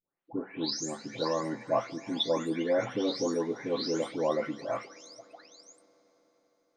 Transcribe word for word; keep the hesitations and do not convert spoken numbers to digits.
Quest'ultimo si trovava infatti su un poggio diverso da quello che sorge la sua ala di capo.